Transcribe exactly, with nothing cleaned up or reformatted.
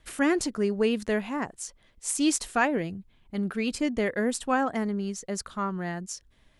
frantically waved their hats, ceased firing, and greeted their erstwhile enemies as comrades.